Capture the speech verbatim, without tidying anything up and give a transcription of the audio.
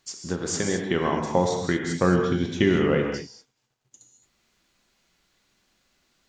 The vicinity around False Creek started to deteriorate.